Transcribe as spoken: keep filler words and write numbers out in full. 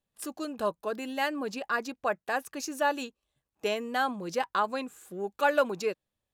चुकून धक्को दिल्ल्यान म्हजी आजी पडटाच कशी जाली तेन्ना म्हजे आवयन फोग काडलो म्हजेर.